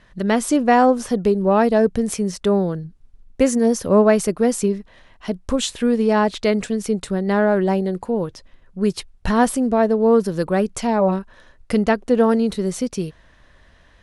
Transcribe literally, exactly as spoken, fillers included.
The massive valves had been wide open since dawn. Business, always aggressive, had pushed through the arched entrance into a narrow lane and court, which, passing by the walls of the great tower, conducted on into the city.